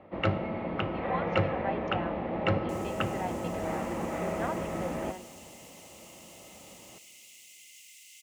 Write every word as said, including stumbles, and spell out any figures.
He wants me to write down only things that I think about, not things that stand